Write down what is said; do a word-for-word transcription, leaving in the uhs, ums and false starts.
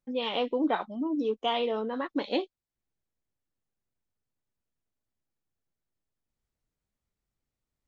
Nhà em cũng rộng, nó nhiều cây rồi, nó mát mẻ.